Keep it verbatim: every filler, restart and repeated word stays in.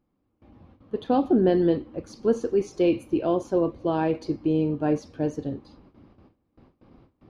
The twelfth Amendment explicitly states the also apply to being Vice President.